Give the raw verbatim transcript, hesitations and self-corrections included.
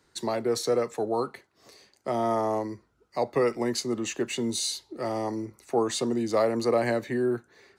my desk setup for work. Um, I'll put links in the descriptions um, for some of these items that I have here.